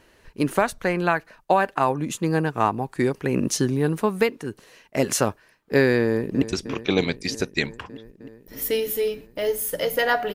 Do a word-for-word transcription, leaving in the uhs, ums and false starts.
end først planlagt, og at aflysningerne rammer køreplanen tidligere end forventet. Altså... Eh, es porque le metiste tiempo. Sí, sí, es, esa era